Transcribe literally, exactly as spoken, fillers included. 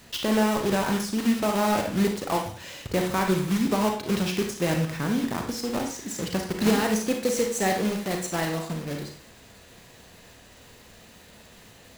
oder an Zulieferer mit auch der Frage, wie überhaupt unterstützt werden kann? Gab es sowas? Ist euch das bekannt? Ja, das gibt es jetzt seit ungefähr zwei Wochen, würde ich